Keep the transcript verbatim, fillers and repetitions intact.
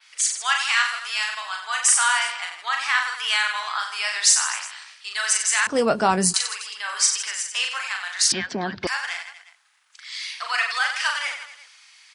It's one half of the animal on one side and one half of the animal on the other side. He knows exactly what God is doing. He knows because Abraham understands the blood covenant. And what a blood covenant